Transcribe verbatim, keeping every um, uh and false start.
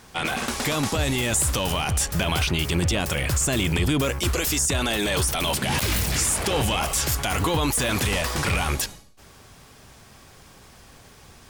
Компания сто ватт. Домашние кинотеатры, солидный выбор и профессиональная установка. сто ватт в торговом центре «Гранд».